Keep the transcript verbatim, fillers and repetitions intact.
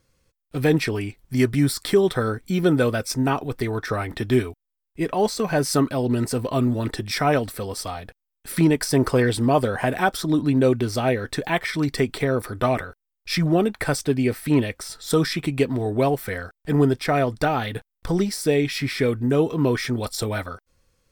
Eventually, the abuse killed her, even though that's not what they were trying to do. It also has some elements of unwanted child filicide. Phoenix Sinclair's mother had absolutely no desire to actually take care of her daughter. She wanted custody of Phoenix so she could get more welfare, and when the child died, police say she showed no emotion whatsoever.